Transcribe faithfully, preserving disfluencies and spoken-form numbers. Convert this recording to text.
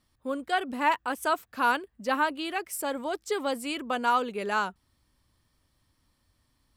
हुनकर भाय असफ खान जहाँगीरक सर्वोच्च वजीर बनाओल गेलाह।